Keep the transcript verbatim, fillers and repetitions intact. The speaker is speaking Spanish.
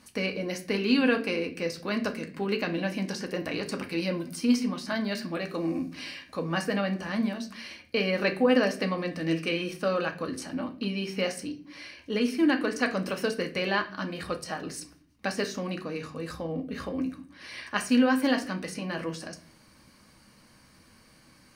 Este, en este libro que, que os cuento, que publica en mil novecientos setenta y ocho, porque vive muchísimos años, se muere con, con más de noventa años, eh, recuerda este momento en el que hizo la colcha, ¿no? Y dice así: le hice una colcha con trozos de tela a mi hijo Charles. Va a ser su único hijo, hijo, hijo único. Así lo hacen las campesinas rusas.